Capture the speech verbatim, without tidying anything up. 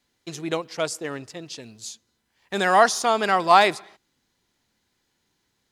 means we don't trust their intentions. And there are some in our lives